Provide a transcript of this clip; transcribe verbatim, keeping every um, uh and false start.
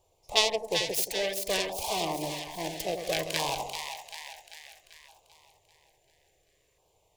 part of the historic downtown of Ponta Delgada.